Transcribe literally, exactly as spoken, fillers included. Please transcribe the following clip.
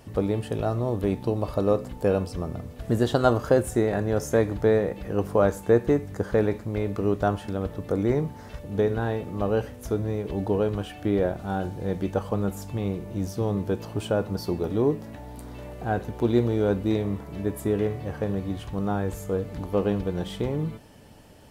מטופלים שלנו ואיתור מחלות טרם זמנם. מזה שנה וחצי אני עוסק ברפואה אסתטית כחלק מבריאותם של המטופלים. בעיניי מראה חיצוני הוא גורם משפיע על ביטחון עצמי, איזון ותחושת מסוגלות. הטיפולים מיועדים לצעירים החל מגיל שמונה עשרה, גברים ונשים.